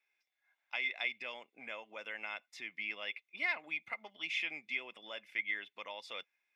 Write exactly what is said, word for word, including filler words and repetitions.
I, I don't know whether or not to be like, yeah, we probably shouldn't deal with the lead figures, but also